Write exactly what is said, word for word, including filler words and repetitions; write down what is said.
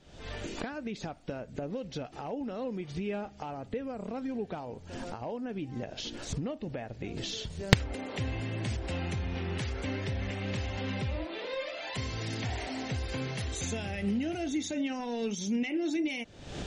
Cada dissabte de dotze a una del migdia a la teva ràdio local, a Ona Bitlles. No t'ho perdis. Senyores i senyors, nenes i nens...